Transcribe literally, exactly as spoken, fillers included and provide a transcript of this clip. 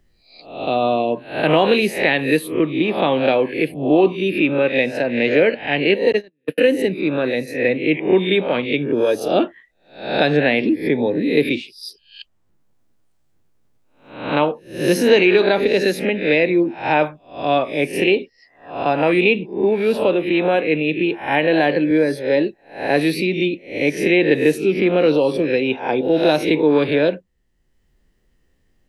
uh, anomaly scan, this could be found out if both the femur lengths are measured, and if there is a difference in femur lengths, then it could be pointing towards a congenital femoral deficiency. Now, this is a radiographic assessment where you have uh, X-ray. Uh, now, you need two views for the femur, an A P and a lateral view as well. As you see the X-ray, the distal femur is also very hypoplastic over here.